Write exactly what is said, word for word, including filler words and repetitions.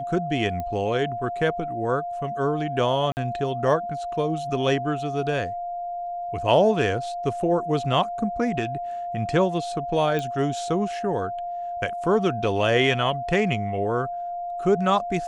could be employed were kept at work from early dawn until darkness closed the labors of the day. With all this, the fort was not completed until the supplies grew so short that further delay in obtaining more could not be